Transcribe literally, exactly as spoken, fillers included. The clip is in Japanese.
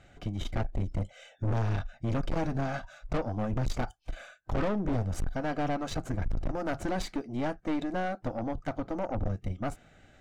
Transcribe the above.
気に光っていて、うわぁ、色気あるなぁ、と思いました。コロンビアの魚柄のシャツがとても夏らしく似合っているなぁと思ったことも覚えています。